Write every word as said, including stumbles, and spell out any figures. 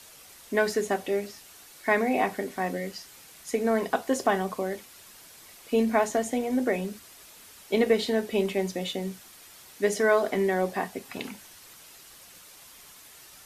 nociceptors, primary afferent fibers, signaling up the spinal cord, pain processing in the brain, inhibition of pain transmission, visceral and neuropathic pain.